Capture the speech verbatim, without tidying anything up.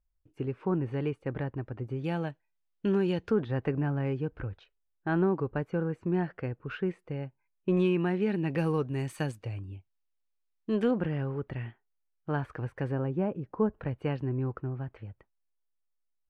телефон и залезть обратно под одеяло, но я тут же отогнала ее прочь, а ногу потерлось мягкое, пушистое и неимоверно голодное создание. «Доброе утро», — ласково сказала я, и кот протяжно мяукнул в ответ.